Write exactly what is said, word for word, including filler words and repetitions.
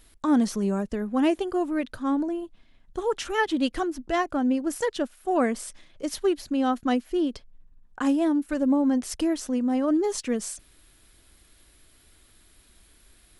Honestly, Arthur, when I think over it calmly, the whole tragedy comes back on me with such a force, it sweeps me off my feet. I am, for the moment, scarcely my own mistress.